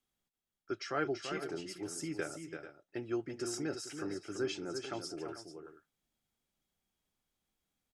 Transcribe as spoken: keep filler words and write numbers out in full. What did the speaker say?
The tribal chieftains will see that, and you'll be dismissed from your position as counselor.